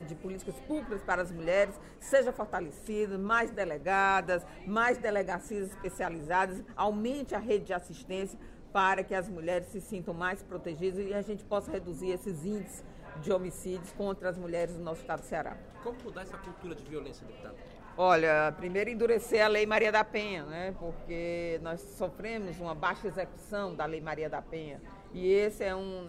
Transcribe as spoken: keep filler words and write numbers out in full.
de políticas públicas para as mulheres seja fortalecido, mais delegadas, mais delegacias especializadas, aumente a rede de assistência para que as mulheres se sintam mais protegidas e a gente possa reduzir esses índices de homicídios contra as mulheres no nosso estado do Ceará. Como mudar essa cultura de violência, deputada? Olha, primeiro endurecer a Lei Maria da Penha, né? Porque nós sofremos uma baixa execução da Lei Maria da Penha e esse é um,